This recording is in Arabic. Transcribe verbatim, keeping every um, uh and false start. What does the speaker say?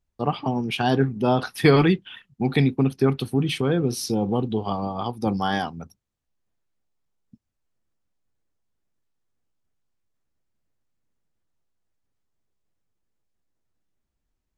صراحة مش عارف ده اختياري. ممكن يكون اختيار طفولي شوية، بس برضه ه- هفضل معاه عامة.